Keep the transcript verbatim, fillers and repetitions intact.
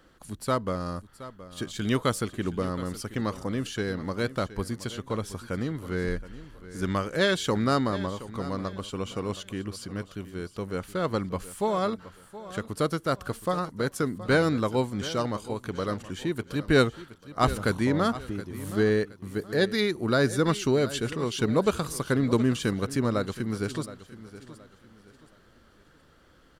קבוצה ב... ש... של ניוקאסל, כאילו, במשחקים האחרונים, שמראה את הפוזיציה של כל השחקנים, וזה מראה שאומנם המערך הוא כמובן ארבע שלוש שלוש, כאילו סימטרי וטוב ויפה, אבל בפועל, כשהקבוצה את ההתקפה, בעצם ברן לרוב נשאר מאחור כבלם שלישי, וטריפייר אף קדימה, ו... ואדי, אולי זה מה שהוא אוהב, שיש לו, שהם לא בכך שחקנים דומים שהם רצים על האגפים וזה, יש לו...